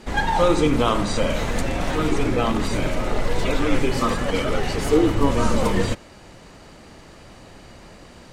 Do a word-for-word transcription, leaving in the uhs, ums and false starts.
Closing down sale. Closing down sale. Every bit must go. All products on sale.